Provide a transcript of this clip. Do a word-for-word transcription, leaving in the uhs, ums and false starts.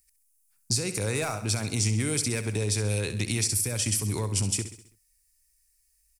Zeker, ja. Er zijn ingenieurs die hebben deze, de eerste versies van die Orbison chip